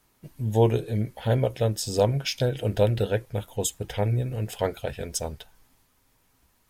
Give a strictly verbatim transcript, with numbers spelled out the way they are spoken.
Wurde im Heimatland zusammengestellt und dann direkt nach Großbritannien und Frankreich entsandt.